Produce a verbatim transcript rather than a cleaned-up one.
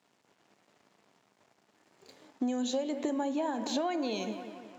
неужели ты моя джонни